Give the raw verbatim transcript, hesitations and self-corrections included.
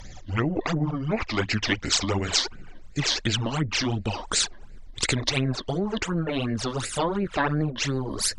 No, I will not let you take this, Lois. This is my jewel box. It contains all that remains of the Foley family jewels.